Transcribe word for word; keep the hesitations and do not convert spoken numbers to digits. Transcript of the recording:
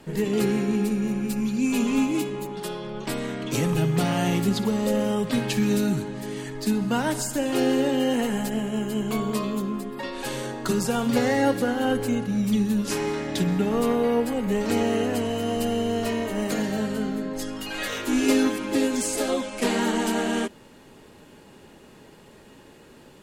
And I might as well be true to myself, 'cause I'll never get used to no one else. You've been so kind.